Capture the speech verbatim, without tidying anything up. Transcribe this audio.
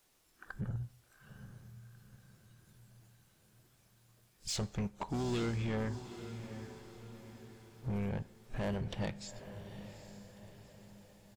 Something cooler here. We got Panem text.